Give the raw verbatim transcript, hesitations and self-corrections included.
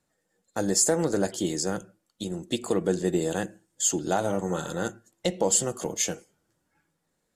All'esterno della chiesa, in un piccolo belvedere, sull'ala romana, è posta una croce.